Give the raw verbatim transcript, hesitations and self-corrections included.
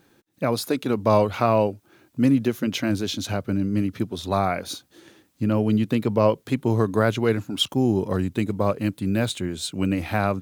Yeah, I was thinking about how many different transitions happen in many people's lives. You know, when you think about people who are graduating from school, or you think about empty nesters when they have